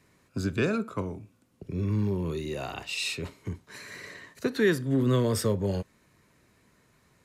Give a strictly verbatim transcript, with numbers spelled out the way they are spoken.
Z wielką. No Jasiu. Kto tu jest główną osobą?